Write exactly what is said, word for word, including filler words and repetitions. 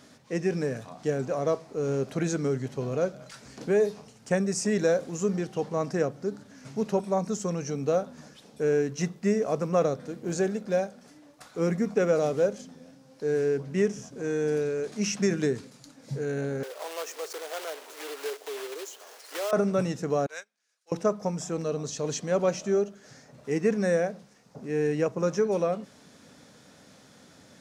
Edirne'ye geldi Arap e, Turizm Örgütü olarak ve kendisiyle uzun bir toplantı yaptık. Bu toplantı sonucunda e, ciddi adımlar attık. Özellikle örgütle beraber e, bir e, işbirliği e, anlaşmasını hemen yürürlüğe koyuyoruz. Yarından itibaren ortak komisyonlarımız çalışmaya başlıyor. Edirne'ye e, yapılacak olan